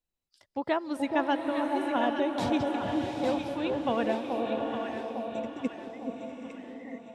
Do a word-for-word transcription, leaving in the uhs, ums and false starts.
Porque a música estava tão animada que eu fui embora.